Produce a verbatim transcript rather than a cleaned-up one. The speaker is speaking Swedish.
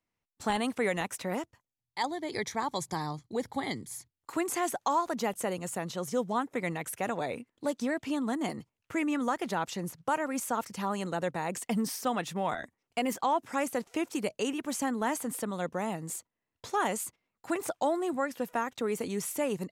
Planning for your next trip? Elevate your travel style with Quince. Quince has all the jet-setting essentials you'll want for your next getaway, like European linen, premium luggage options, buttery soft Italian leather bags, and so much more. And is all priced at fifty to eighty percent less than similar brands. Plus, Quince only works with factories that use safe and